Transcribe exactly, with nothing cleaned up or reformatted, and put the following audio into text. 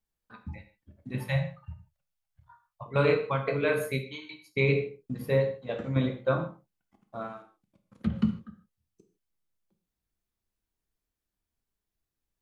जैसे आप लोग एक पर्टिकुलर सिटी स्टेट, जैसे यहाँ पे मैं लिखता हूँ